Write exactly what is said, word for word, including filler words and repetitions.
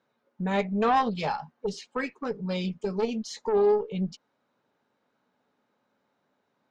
Magnolia is frequently the lead school in